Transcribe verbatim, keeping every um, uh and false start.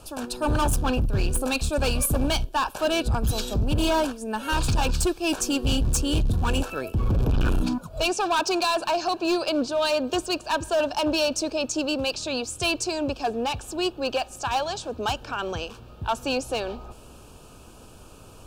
from Terminal twenty-three. So make sure that you submit that footage on social media using the hashtag two K T V T twenty-three. Thanks for watching, guys. I hope you enjoyed this week's episode of N B A two K T V. Make sure you stay tuned because next week we get stylish with Mike Conley. I'll see you soon.